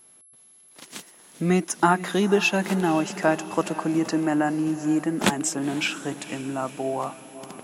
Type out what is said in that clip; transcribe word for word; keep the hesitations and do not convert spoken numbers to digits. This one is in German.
Mit akribischer Genauigkeit protokollierte Melanie jeden einzelnen Schritt im Labor.